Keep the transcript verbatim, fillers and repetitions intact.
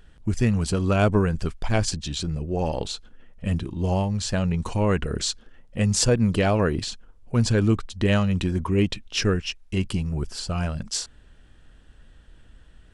Within was a labyrinth of passages in the walls, and long-sounding corridors, and sudden galleries, whence I looked down into the great church aching with silence.